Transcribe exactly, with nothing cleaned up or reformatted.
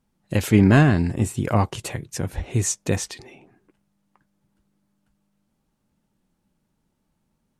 Every man is the architect of his destiny.